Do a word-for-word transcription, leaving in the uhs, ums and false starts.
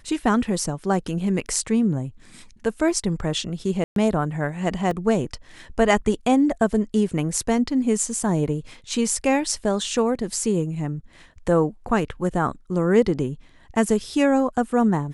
She found herself liking him extremely. The first impression he had made on her had had weight, but at the end of an evening spent in his society she scarce fell short of seeing him, though quite without luridity, as a hero of romance.